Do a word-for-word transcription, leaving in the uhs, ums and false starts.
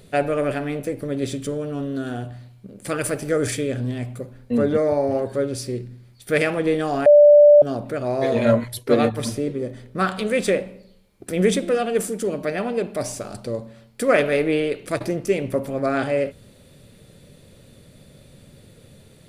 sarebbero veramente, come dici tu, non fare fatica a uscirne, ecco, quello, quello sì. Speriamo di no, eh. No, però, speriamo, speriamo. però è possibile. Ma invece, invece di parlare del futuro, parliamo del passato. Tu avevi fatto in tempo a provare